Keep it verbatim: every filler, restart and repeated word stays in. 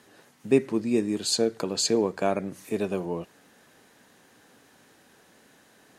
Bé podia dir-se que la seua carn era de gos.